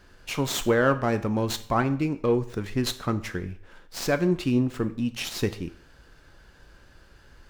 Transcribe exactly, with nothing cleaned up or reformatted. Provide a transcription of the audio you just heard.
shall swear by the most binding oath of his country, seventeen from each city.